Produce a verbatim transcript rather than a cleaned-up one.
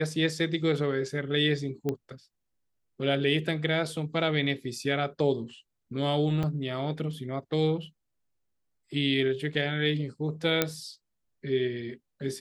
así es ético desobedecer leyes injustas. Pues las leyes tan creadas son para beneficiar a todos, no a unos ni a otros, sino a todos. Y el hecho de que hayan leyes injustas eh, es